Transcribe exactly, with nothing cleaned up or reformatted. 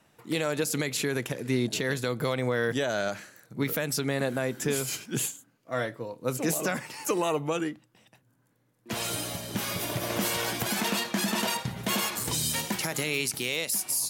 You know, just to make sure the the chairs don't go anywhere. Yeah. We fence them in at night, too. All right, cool. Let's it's get started. Of, it's a lot of money. Today's guests.